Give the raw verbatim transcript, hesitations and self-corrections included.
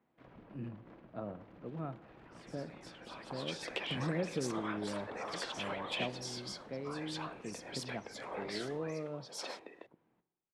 Ừm, ờ, đúng ha. Stress stress thế thì, ờ, ờ, trong cái tiệc sinh nhật của